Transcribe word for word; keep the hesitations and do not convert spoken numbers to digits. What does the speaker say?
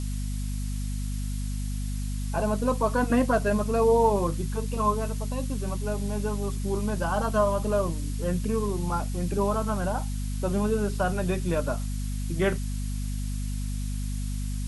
अरे मतलब पकड़ नहीं पाते, मतलब वो दिक्कत क्या हो गया था पता है तुझे? मतलब मैं जब स्कूल में जा रहा था, मतलब एंट्री एंट्री हो रहा था मेरा, तभी मुझे सर ने देख लिया था गेट